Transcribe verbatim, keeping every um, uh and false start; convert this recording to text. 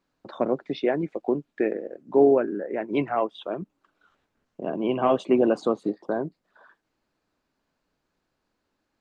ما اتخرجتش يعني، فكنت جوه ال... يعني ان هاوس فاهم، يعني ان هاوس ليجال اسوسيت فاهم.